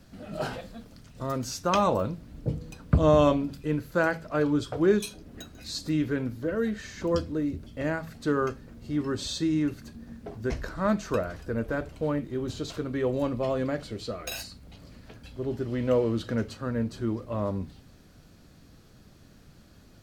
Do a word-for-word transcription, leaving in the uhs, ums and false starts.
on Stalin. Um, in fact, I was with Stephen very shortly after he received the contract, and at that point it was just going to be a one-volume exercise. Little did we know it was going to turn into um,